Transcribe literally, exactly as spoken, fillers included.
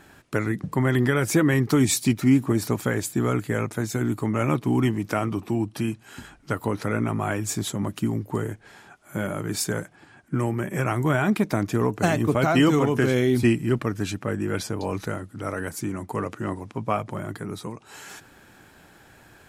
per, come ringraziamento istituì questo festival, che era il Festival di Combreana Tour, invitando tutti, da Coltrane a Miles, insomma chiunque eh, avesse nome e rango, e anche tanti europei. Ecco, infatti tanti io, europei. Parteci- sì, io partecipai diverse volte da ragazzino, ancora prima col papà, poi anche da solo.